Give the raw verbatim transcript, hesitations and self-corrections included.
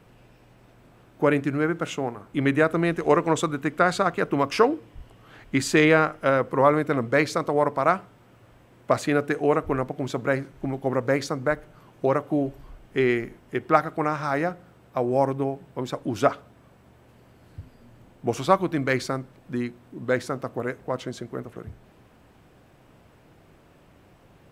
cuarenta y nueve personas. Inmediatamente, ahora que nós detectar essa aqui, toma ação e seja uh, provavelmente na bijstand a hora parar. Paciente hora que nós começar a cobrar bijstand back, hora que eh, eh, placa com a raia, a hora do vamos usar. Você sabe que tem bijstand de bijstand a quatrocentos e cinquenta florim.